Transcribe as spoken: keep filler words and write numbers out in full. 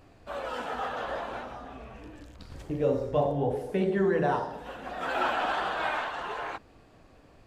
He goes, but we'll figure it out.